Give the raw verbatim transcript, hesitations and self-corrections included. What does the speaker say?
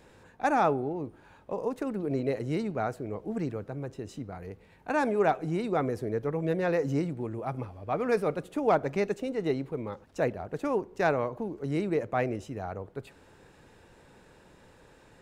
အဲ့ဒါကိုအုပ်ချုပ်သူအနေနဲ့အရေးယူပါဆိုရင်တော့ဥပဒေတော်တတ်မှတ်ချက်ရှိပါတယ်အဲ့ဒါမျိုးကအရေးယူရမယ်ဆိုရင်လည်းတော်တော်များများလည်းအရေးယူဖို့လိုအပ်မှာပါဘာဖြစ်လို့လဲဆိုတော့တချို့ကတကယ်တချင်းကြဲကြဲကြီးဖွင့်မှကြိုက်တာတချို့ကြတော့အခုအရေးယူတဲ့အပိုင်းတွေရှိတာတော့